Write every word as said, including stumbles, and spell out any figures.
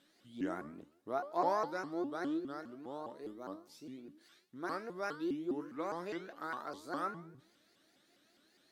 yani و آدم بین الماء و الطین من ولی الله الاعظم